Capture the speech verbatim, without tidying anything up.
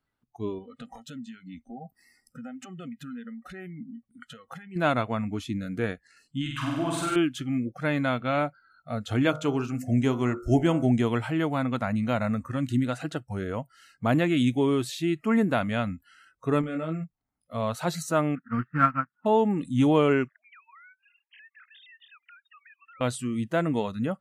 그 어떤 거점 지역이 있고, 그다음 좀 더 밑으로 내려면 크렘, 저 크레미나라고 하는 곳이 있는데, 이 두 곳을 지금 우크라이나가 어, 전략적으로 좀 공격을 보병 공격을 하려고 하는 것 아닌가라는 그런 기미가 살짝 보여요. 만약에 이곳이 뚫린다면 그러면은 어, 사실상 러시아가 처음 이월 갈 수 있다는 거거든요.